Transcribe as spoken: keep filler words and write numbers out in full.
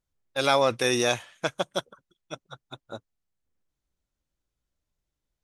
en la botella.